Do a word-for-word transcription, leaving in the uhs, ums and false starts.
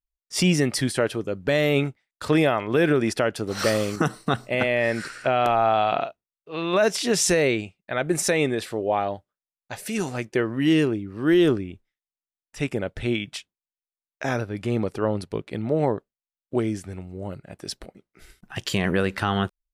Season two starts with a bang. Cleon literally starts with a bang. And uh, let's just say, and I've been saying this for a while, I feel like they're really, really taking a page out of the Game of Thrones book in more ways than one at this point. I can't really comment